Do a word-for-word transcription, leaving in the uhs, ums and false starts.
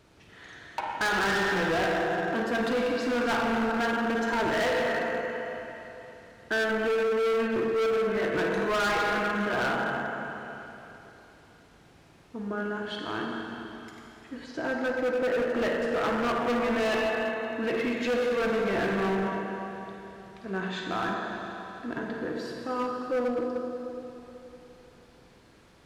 Um, and just mirror, and so I'm taking some of that metallic and rubbing it like right under on my lash line, just to add like a bit of glitz, but I'm not bringing it, I'm literally just running it along the lash line, and add a bit of sparkle.